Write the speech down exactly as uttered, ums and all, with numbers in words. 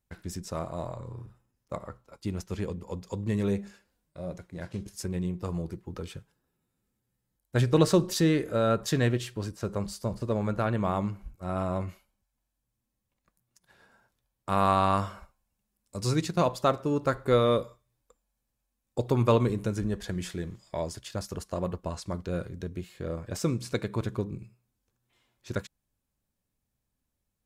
akvizice a, a, a ti investoři od, od, odměnili a, tak nějakým přeceněním toho multiplu, takže takže tohle jsou tři, uh, tři největší pozice, tam, co, co tam momentálně mám. Uh, a, a co se týče toho Upstartu, tak uh, o tom velmi intenzivně přemýšlím a začíná se to dostávat do pásma, kde, kde bych, uh, já jsem si tak jako řekl, že tak